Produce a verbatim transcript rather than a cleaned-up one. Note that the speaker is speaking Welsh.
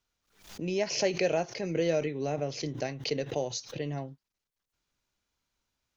Ni allai gyrraedd Cymru o rywle fel Llundain cyn y post prynhawn.